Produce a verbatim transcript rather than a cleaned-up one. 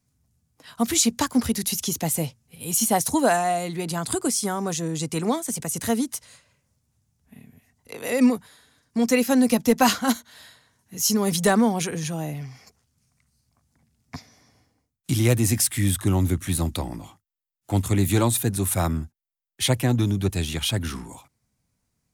En plus, j'ai pas compris tout de suite ce qui se passait. Et si ça se trouve, elle lui a dit un truc aussi. Hein. Moi, je, j'étais loin, ça s'est passé très vite. Et, et, mon, mon téléphone ne captait pas. Sinon, évidemment, je, j'aurais... Il y a des excuses que l'on ne veut plus entendre. Contre les violences faites aux femmes, chacun de nous doit agir chaque jour.